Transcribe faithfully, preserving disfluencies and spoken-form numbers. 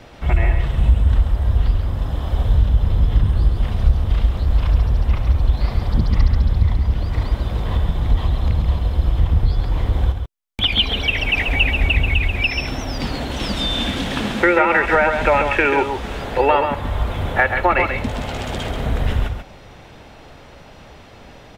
Through the hunter's rest onto the lump at twenty.